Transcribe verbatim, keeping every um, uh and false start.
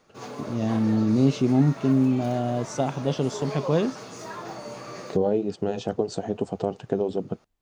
يعني ماشي ممكن آه، الساعة حداشر الصبح كويس. كويس، ماشي، هكون صحيت وفطرت كده وظبطت